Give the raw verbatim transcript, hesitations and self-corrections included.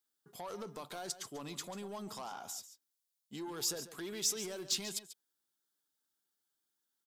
part of the Buckeyes twenty twenty-one class. Ewers said previously he had a chance